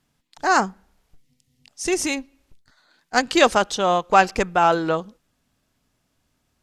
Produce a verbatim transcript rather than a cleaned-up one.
Ah, sì, sì, anch'io faccio qualche ballo.